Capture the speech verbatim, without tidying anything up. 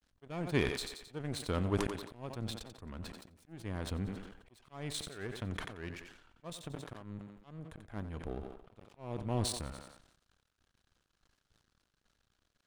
Without it, Livingstone, with his ardent temperament, his enthusiasm, his high spirit and courage, must have become uncompanionable and a hard master.